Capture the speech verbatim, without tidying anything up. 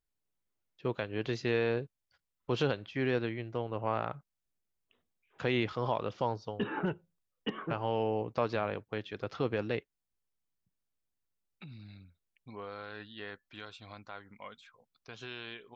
就感觉这些不是很剧烈的运动的话，可以很好的放松，然后到家了也不会觉得特别累。嗯，我也比较喜欢打羽毛球，但是